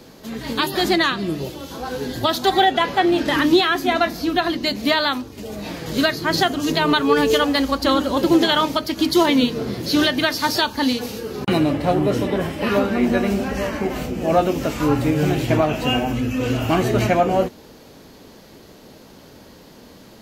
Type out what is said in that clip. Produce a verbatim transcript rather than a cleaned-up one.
আসতেছে না, কষ্ট করে ডাক্তার নিয়ে আসে, আবার সিউটা খালি দিলাম। দিবার সাত সাত রুগীটা আমার মনে হয় কেরম জানি করছে, অতক্ষণ থেকে আরাম করছে, কিছু হয়নি। শিউলা দিবার সাত সাত খালি ঠাকুরগাঁ সদর ইদানিং খুব অরাজকতা শুরু হচ্ছে, এখানে সেবা হচ্ছে না, মানুষ তো সেবা নেওয়া